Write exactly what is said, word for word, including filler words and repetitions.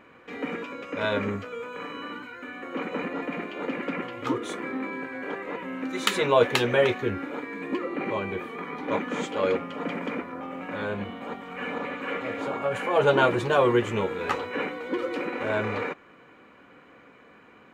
Um, but this is in like an American kind of box style. Um, so as far as I know, there's no original there. Um,